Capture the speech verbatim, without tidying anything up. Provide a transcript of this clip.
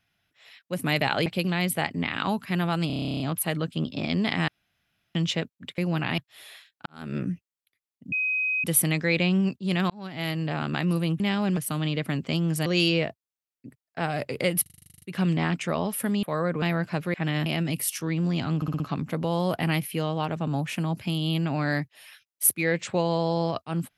with my value. I recognize that now, kind of on the outside looking in at relationship when I um disintegrating, you know, and um I'm moving now and with so many different things. Really uh it's become natural for me forward with my recovery. Kind of am extremely uncomfortable and I feel a lot of emotional pain or spiritual